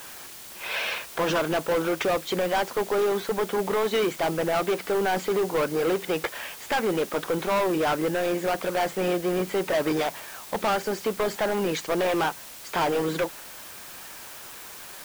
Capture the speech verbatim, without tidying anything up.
Požar na području općine Gacko koji je u subotu ugrozio i stambene objekte u naselju Gornji Lipnik stavljen je pod kontrolu i javljeno je iz vatrogasne jedinice Trebinje. Opasnosti po stanovništvo nema. Stanje uzrok